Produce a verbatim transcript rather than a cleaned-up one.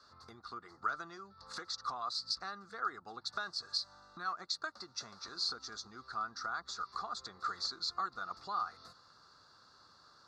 including revenue, fixed costs, and variable expenses. Now, expected changes such as new contracts or cost increases are then applied.